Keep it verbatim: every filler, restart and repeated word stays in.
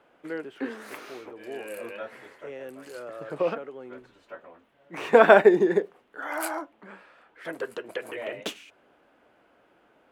This was before the war, yeah, and uh, shuttling. That's the